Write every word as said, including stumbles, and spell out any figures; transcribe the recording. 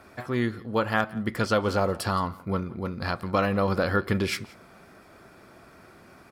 exactly what happened because I was out of town when, when it happened, but I know that her condition